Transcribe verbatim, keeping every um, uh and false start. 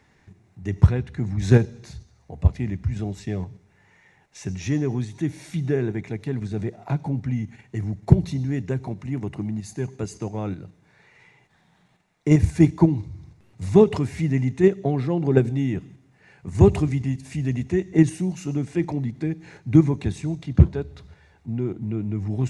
des prêtres que vous êtes, en particulier les plus anciens, cette générosité fidèle avec laquelle vous avez accompli et vous continuez d'accomplir votre ministère pastoral est fécond. Votre fidélité engendre l'avenir. Votre fidélité est source de fécondité, de vocation qui peut-être ne, ne, ne vous